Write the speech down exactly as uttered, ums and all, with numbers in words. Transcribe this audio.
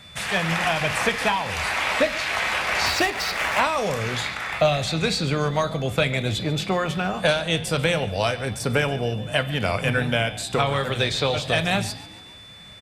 And uh, but six hours. Six, six hours. Uh, so this is a remarkable thing. It is in stores now. Uh, it's available. It's available. Every, you know, internet store. However they sell stuff. And that's